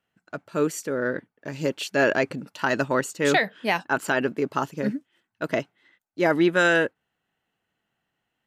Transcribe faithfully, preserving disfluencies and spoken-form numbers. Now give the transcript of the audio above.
a post or a hitch that I can tie the horse to? Sure, yeah. Outside of the apothecary? Mm-hmm. Okay. Yeah, Riva